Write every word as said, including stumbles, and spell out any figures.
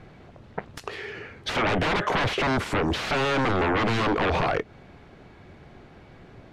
So I got a question from Sam in Meridian, Ohio.